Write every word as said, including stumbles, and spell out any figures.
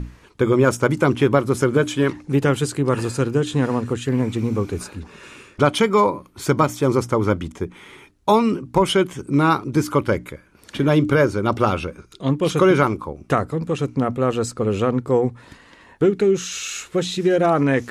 tego miasta. Witam Cię bardzo serdecznie. Witam wszystkich bardzo serdecznie. Roman Kościelniak, Dziennik Bałtycki. Dlaczego Sebastian został zabity? On poszedł na dyskotekę, czy na imprezę, na plażę on poszedł, z koleżanką. Tak, on poszedł na plażę z koleżanką. Był to już właściwie ranek